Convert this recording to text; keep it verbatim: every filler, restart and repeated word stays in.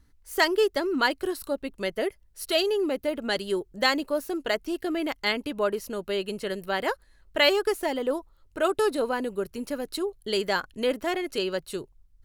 సంగీతం microscopic method, staining method మరియు దాని కోసం ప్రత్యేకమైన యాంటీబాడీస్ను ఉపయోగించడం ద్వారా ప్రయోగశాలలో ప్రోటోజోవాను గుర్తించవచ్చు లేదా నిర్ధారణ చేయవచ్చు.